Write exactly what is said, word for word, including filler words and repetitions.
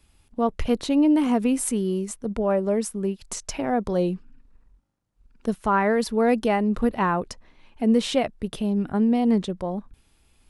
While pitching in the heavy seas, the boilers leaked terribly. The fires were again put out, and the ship became unmanageable.